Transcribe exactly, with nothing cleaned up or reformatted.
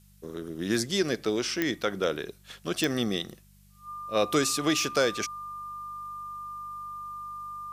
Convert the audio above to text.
лезгины, талыши и так далее. Но тем не менее. То есть вы считаете, что